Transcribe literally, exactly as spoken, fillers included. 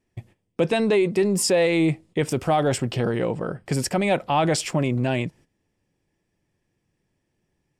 But then they didn't say if the progress would carry over because it's coming out August twenty-ninth.